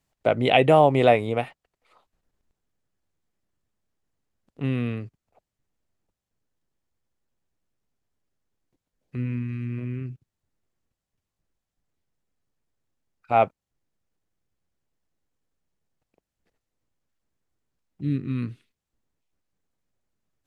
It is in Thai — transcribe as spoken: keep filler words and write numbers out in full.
แบบมีไอดอลมีอะไรอย่างงี้ไหมอืมอืมครับอืมอืม